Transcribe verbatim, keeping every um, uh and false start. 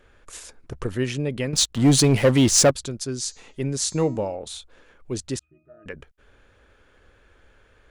The provision against using heavy substances in the snowballs was disregarded.